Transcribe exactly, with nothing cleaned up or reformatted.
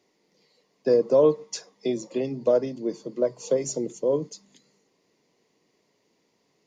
The adult is green-bodied with a black face and throat.